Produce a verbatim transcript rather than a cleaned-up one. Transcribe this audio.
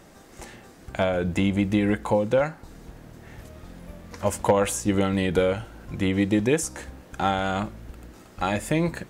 a D V D recorder. Of course, you will need a D V D disc. Uh, I think